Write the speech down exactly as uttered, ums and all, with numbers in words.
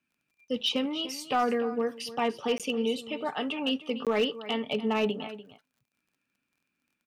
The chimney starter works by placing newspaper underneath the grate and igniting it.